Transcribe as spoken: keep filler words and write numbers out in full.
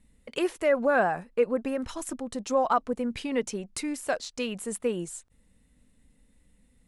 If there were, it would be impossible to draw up with impunity two such deeds as these.